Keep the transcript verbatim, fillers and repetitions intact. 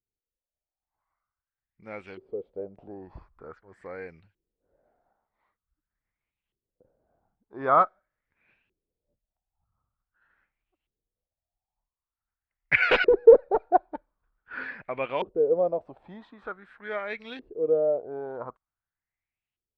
Na, selbstverständlich. Das muss sein. Ja, aber raucht er immer noch so viel Shisha wie früher eigentlich? Oder äh, hat